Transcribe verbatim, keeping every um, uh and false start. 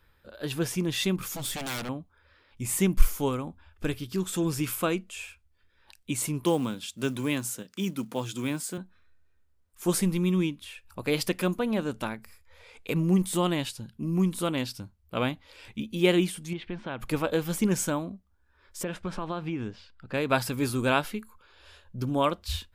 As vacinas sempre funcionaram e sempre foram para que aquilo que são os efeitos e sintomas da doença e do pós-doença fossem diminuídos. Okay? Esta campanha de ataque é muito desonesta. Muito desonesta. Está bem? E, e era isso que devias pensar. Porque a, a vacinação serve para salvar vidas. Okay? Basta ver o gráfico de mortes